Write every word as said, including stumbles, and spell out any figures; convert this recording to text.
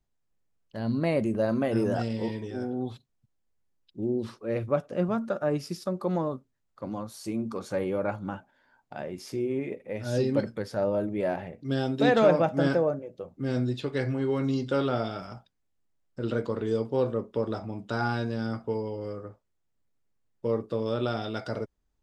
A Mérida, a A Mérida. Mérida. Uf, uf, es bastante, es basta- ahí sí son como, como cinco o seis horas más. Ahí sí es Ahí me, súper pesado el viaje, me han pero es dicho, bastante me, bonito. me han dicho que es muy bonito la, el recorrido por, por las montañas, por, por toda la, la carretera.